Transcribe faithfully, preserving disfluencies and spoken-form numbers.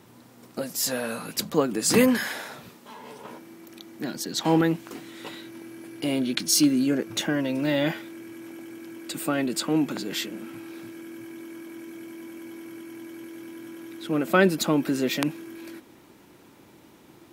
let's uh, let's plug this in. Now it says homing, and you can see the unit turning there to find its home position. So when it finds its home position,